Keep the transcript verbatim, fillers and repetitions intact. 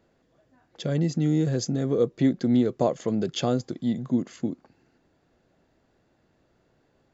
Chinese New Year has never appealed to me apart from the chance to eat good food